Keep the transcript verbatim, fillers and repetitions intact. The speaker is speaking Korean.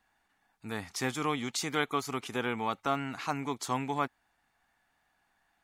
네, 제주로 유치될 것으로 기대를 모았던 한국 정보화